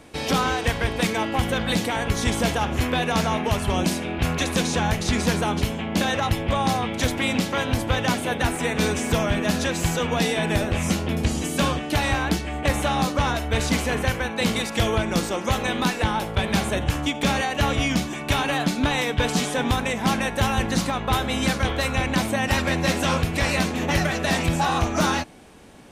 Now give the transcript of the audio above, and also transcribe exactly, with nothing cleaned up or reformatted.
Tried everything I possibly can. She says I bet all I was was just a shag. She says I'm fed up of just being friends, but I said that's the end of the story, that's just the way it is. It's okay and it's alright, but she says everything is going all so wrong in my life. And I said you got it all, you got it made. But she said money, hundred dollar, just can't buy me everything. And I said everything's okay and everything's alright.